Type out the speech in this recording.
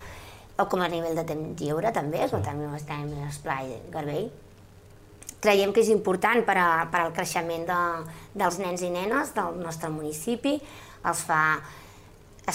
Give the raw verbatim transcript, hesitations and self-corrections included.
o com a nivell de temps lliure també, com també estem en l'esplai Garbell. Creiem que és important per al creixement dels nens i nenes del nostre municipi, els fa